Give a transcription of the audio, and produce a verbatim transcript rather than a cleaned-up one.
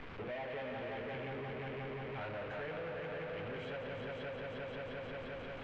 back end on the trailer.